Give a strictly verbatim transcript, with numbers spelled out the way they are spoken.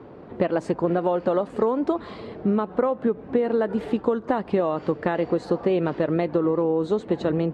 Per la seconda volta lo affronto, ma proprio per la difficoltà che ho a toccare questo tema per me doloroso, specialmente